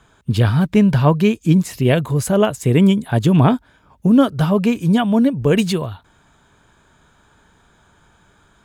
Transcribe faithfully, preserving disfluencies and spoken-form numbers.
ᱡᱟᱦᱟᱸ ᱛᱤᱱ ᱫᱷᱟᱣ ᱜᱮ ᱤᱧ ᱥᱨᱮᱭᱟ ᱜᱷᱳᱥᱟᱞᱟᱜ ᱥᱮᱹᱨᱮᱹᱧ ᱤᱧ ᱟᱸᱡᱚᱢᱟ, ᱩᱱᱟᱹᱜ ᱫᱷᱟᱣ ᱜᱮ ᱤᱧᱟᱹᱜ ᱢᱚᱱᱮ ᱵᱟᱹᱲᱤᱡᱚᱜᱼᱟ ᱾